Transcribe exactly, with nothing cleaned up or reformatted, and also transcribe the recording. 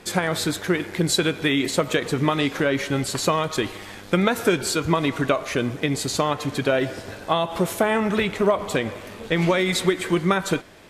This House has considered the subject of money creation and society. The methods of money production in society today are profoundly corrupting in ways which would matter